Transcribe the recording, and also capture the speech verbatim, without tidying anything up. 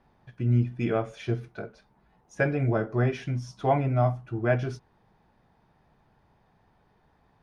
beneath the Earth shifted, sending vibrations strong enough to register